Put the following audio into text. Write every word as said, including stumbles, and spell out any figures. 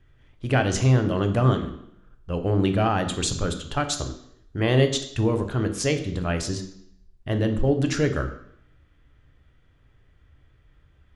He got his hand on a gun, though only guides were supposed to touch them, managed to overcome its safety devices, and then pulled the trigger.